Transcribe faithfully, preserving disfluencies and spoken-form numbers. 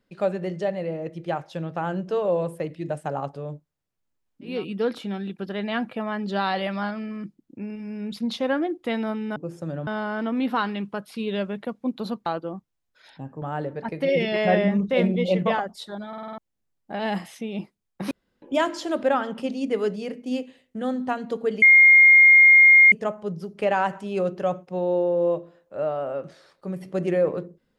cose del genere ti piacciono tanto o sei più da salato? Io i dolci non li potrei neanche mangiare, ma mm, sinceramente non, Questo meno eh, non mi fanno impazzire perché appunto so salato. ecco, male, A perché quindi la te, a te rinuncia è, è invece buona. piacciono? Eh sì. Piacciono, però anche lì devo dirti non tanto quelli troppo zuccherati o troppo, eh, come si può dire, o-